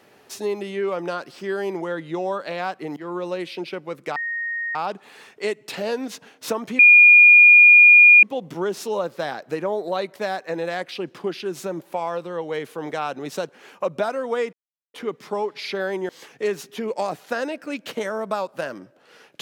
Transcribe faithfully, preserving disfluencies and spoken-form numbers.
listening to you. I'm not hearing where you're at in your relationship with God. It tends, some people, people bristle at that. They don't like that, and it actually pushes them farther away from God. And we said a better way to approach sharing your is to authentically care about them,